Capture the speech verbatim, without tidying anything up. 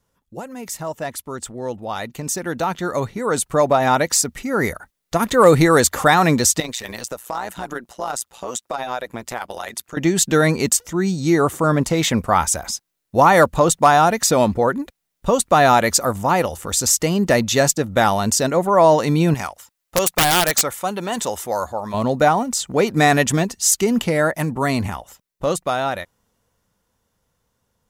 What makes health experts worldwide consider Doctor Ohhira's probiotics superior? Doctor Ohhira's crowning distinction is the five hundred plus postbiotic metabolites produced during its three-year fermentation process. Why are postbiotics so important? Postbiotics are vital for sustained digestive balance and overall immune health. Postbiotics are fundamental for hormonal balance, weight management, skin care, and brain health. Postbiotic